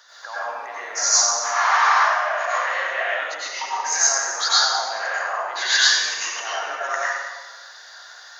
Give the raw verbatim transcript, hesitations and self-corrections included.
Então, beleza. É, antes de começar a degustar completamente,